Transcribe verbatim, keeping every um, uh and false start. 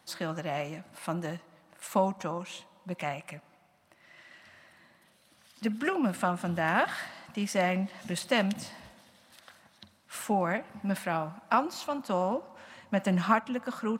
schilderijen, van de foto's bekijken. De bloemen van vandaag die zijn bestemd voor mevrouw Ans van Tol met een hartelijke groet